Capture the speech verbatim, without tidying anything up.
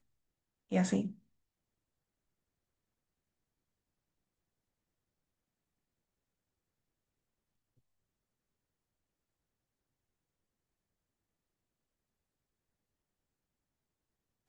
y así.